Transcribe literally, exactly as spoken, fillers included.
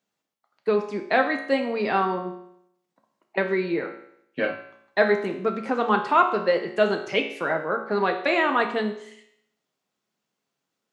go through everything we own every year. Yeah. Everything. But because I'm on top of it, it doesn't take forever. Because I'm like, bam, I can